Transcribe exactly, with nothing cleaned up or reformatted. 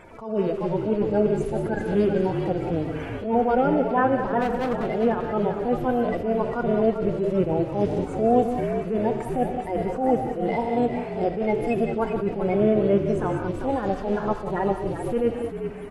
قوية في بطولة دوري السكر للمحترفين. المباراة اللي اتلعبت على صالة الأمير عبد الله فيصل بمقر النادي بالجزيرة، وكانت بفوز بمكسب بفوز الأهلي بنتيجة واحد وثمانين لتسعة وخمسين علشان نحافظ على سلسلة